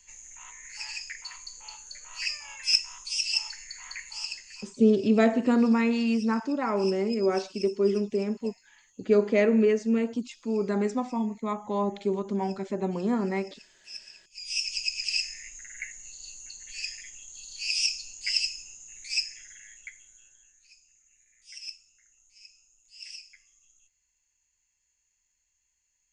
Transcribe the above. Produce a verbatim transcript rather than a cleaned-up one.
Sim, e vai ficando mais natural, né? Eu acho que depois de um tempo, o que eu quero mesmo é que, tipo, da mesma forma que eu acordo, que eu vou tomar um café da manhã, né? Que